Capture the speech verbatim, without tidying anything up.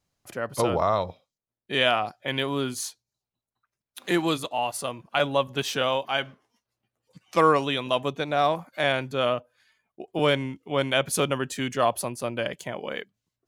after episode. Oh wow. Yeah, and it was it was awesome. I love the show. I'm thoroughly in love with it now, and uh when when episode number two drops on Sunday, I can't wait.